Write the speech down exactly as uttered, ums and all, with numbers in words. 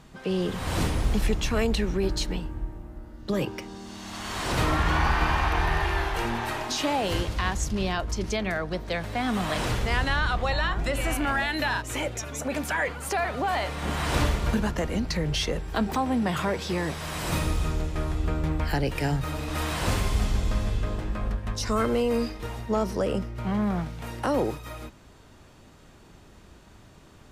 B, if you're trying to reach me, blink. Che asked me out to dinner with their family. Nana, abuela, this is Miranda. Sit, so we can start. Start what? What about that internship? I'm following my heart here. How'd it go? Charming, lovely. Mm. Oh.